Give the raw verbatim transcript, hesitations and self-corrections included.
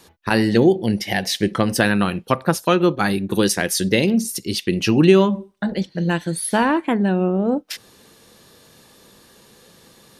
Hallo und herzlich willkommen zu einer neuen Podcast-Folge bei Größer als du denkst. Ich bin Julio. Und ich bin Larissa. Hallo.